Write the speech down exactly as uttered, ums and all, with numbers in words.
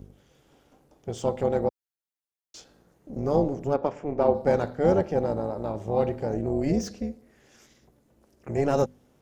O pessoal quer um negócio... Não, não é para afundar o pé na cana, que é na, na, na vodka e no whisky. Nem nada